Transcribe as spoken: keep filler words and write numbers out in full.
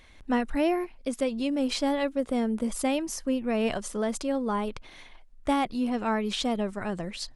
My prayer is that you may shed over them the same sweet ray of celestial light that you have already shed over others.